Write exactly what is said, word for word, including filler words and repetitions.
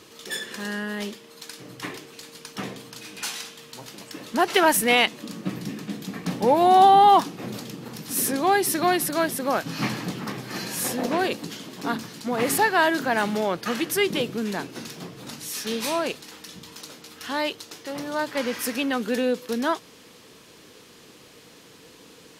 はい。待ってますね。おお。すごいすごいすごいすごい。すごい。あ、もう餌があるからもう飛びついていくんだ。すごい。はい。というわけで次のグループの